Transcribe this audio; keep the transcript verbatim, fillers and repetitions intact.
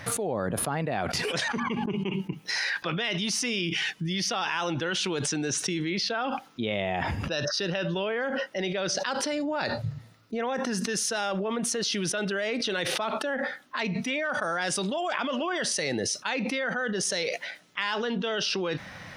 Four to find out. But man, you see, you saw Alan Dershowitz in this T V show? Yeah. That shithead lawyer. And he goes, I'll tell you what. You know what? This, this uh, woman says she was underage and I fucked her. I dare her as a lawyer. I'm a lawyer saying this. I dare her to say, Alan Dershowitz